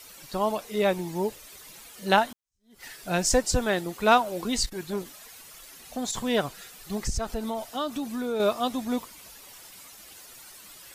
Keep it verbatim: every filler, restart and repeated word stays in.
septembre et à nouveau là ici, euh, cette semaine. Donc là on risque de construire donc certainement un double un double